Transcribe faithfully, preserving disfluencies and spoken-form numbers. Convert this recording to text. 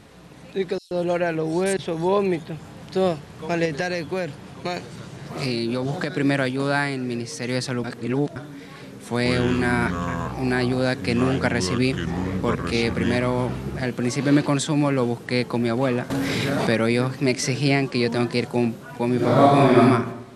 Es que dolor a los huesos, vómitos, todo, malestar del cuerpo. Eh, yo busqué primero ayuda en el Ministerio de Salud de Luca. Fue una, una ayuda que nunca recibí, porque primero, al principio mi consumo lo busqué con mi abuela, pero ellos me exigían que yo tengo que ir con, con mi papá o con mi mamá.